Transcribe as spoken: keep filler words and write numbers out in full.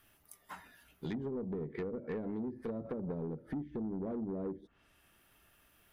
L'isola Baker è amministrata dal Fish and Wildlife